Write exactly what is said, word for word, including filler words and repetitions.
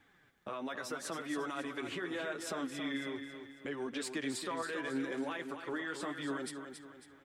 Um, like I said, some of you are not even here yet. Some of you maybe were just getting started in, in life or career. Some of you are in